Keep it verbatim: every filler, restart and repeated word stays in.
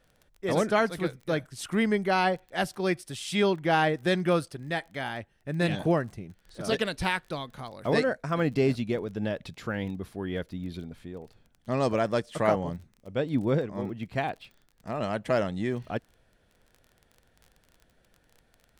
It wonder, starts like with a, like yeah. screaming guy, escalates to shield guy, then goes to net guy, and then yeah. quarantine. So. It's like an attack dog collar. I wonder they, how many days you get with the net to train before you have to use it in the field. I don't know, but I'd like to try one. I bet you would. Um, what would you catch? I don't know. I'd try it on you. I